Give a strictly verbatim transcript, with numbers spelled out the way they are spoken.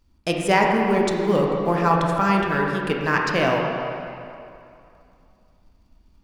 Exactly where to look or how to find her he could not tell.